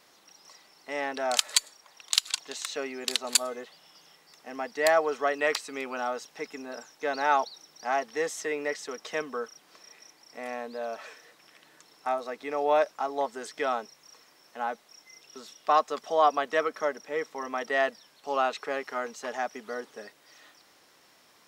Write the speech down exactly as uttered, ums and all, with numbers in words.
And uh, just to show you, it is unloaded. And my dad was right next to me when I was picking the gun out. I had this sitting next to a Kimber. And uh, I was like, you know what? I love this gun. And I was about to pull out my debit card to pay for it. And my dad pulled out his credit card and said, happy birthday.